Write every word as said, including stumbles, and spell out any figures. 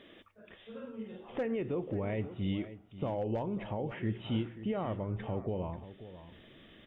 塞涅德古埃及早王朝时期第二王朝国王。